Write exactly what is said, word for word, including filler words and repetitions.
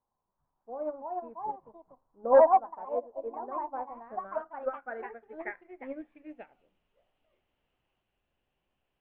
Ponham um título novo na parede, ele não vai funcionar e o aparelho vai ficar inutilizável.